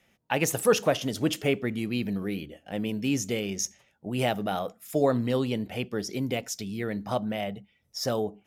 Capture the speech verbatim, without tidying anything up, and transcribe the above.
I guess the first question is, which paper do you even read? I mean, these days we have about four million papers indexed a year in PubMed. So